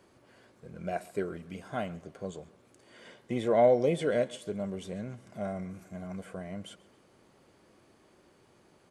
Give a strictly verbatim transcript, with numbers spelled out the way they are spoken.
and the math theory behind the puzzle. These are all laser etched, the numbers in um, and on the frames.